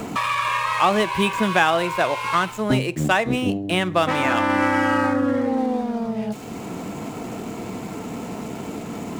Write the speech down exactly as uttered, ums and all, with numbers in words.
I'll hit peaks and valleys that will constantly excite me and bum me out.